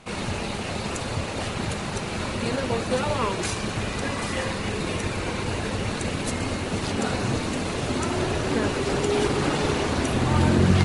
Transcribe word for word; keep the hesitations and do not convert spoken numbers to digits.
얘는 뭐 귀여워.